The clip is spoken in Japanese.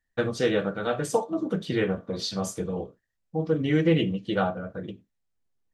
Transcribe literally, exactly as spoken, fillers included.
手持ちエリアとかがあって、そこがちょっと綺麗だったりしますけど、本当にニューデリーに木があるあたり。